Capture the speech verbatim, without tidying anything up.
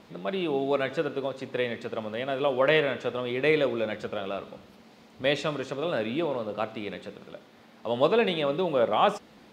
இந்த மாதிரி ஒவ்வொரு நட்சத்திரத்துக்கும் சித்திரை நட்சத்திரம் வந்து ஏன்னா இதெல்லாம் உடையிற நட்சத்திரம் இடையில உள்ள நட்சத்திரங்களாக இருக்கும். மேஷம் ரிஷபத்தில் நிறைய வரும் அந்த கார்த்திகை நட்சத்திரத்தில். அப்போ முதல்ல நீங்கள் வந்து உங்கள் ராசி